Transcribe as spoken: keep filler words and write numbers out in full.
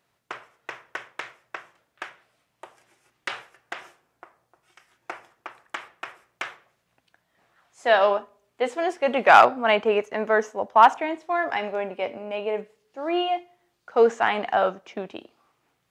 So this one is good to go. When I take its inverse Laplace transform, I'm going to get negative three cosine of two t.